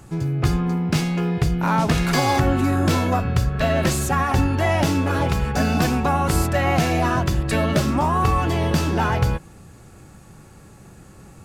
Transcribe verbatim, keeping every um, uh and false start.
I would call you up every Sunday night, and we'd both stay out till the morning light.